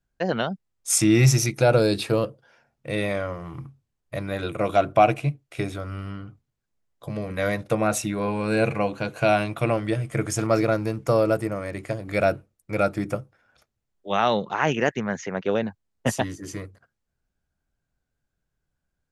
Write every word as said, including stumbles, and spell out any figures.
Eso, ¿no? Sí, sí, sí, claro. De hecho, em, en el Rock al Parque, que es un, como un evento masivo de rock acá en Colombia, y creo que es el más grande en toda Latinoamérica, gra- gratuito. Wow. Ay, gratis más encima, qué bueno. Sí, sí, sí.